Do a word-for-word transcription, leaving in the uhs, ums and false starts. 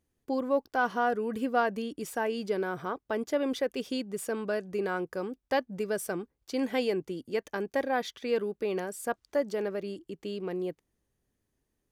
पूर्वोक्ताः रूढिवादी ईसाई जनाः पञ्चविंशतिः दिसम्बर् दिनाङ्कं तत् दिवसं चिह्नयन्ति यत् अन्ताराष्ट्रियरूपेण सप्त जनवरी इति मन्यते।